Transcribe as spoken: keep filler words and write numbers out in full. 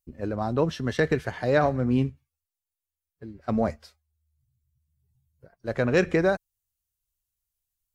اللي ما عندهمش مشاكل في الحياه هم مين؟ الاموات. لكن غير كده